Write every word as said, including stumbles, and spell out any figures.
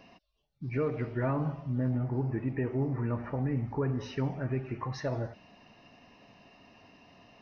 George Brown mène un groupe de libéraux voulant former une coalition avec les conservateurs.